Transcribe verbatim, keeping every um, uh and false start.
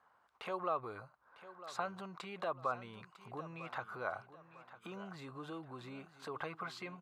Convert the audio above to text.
थेवब्लाबो सानजुनथि दाब्बानि गुननि थाखोआ इं जिगुजौ गुजि जौथाइफोरसिम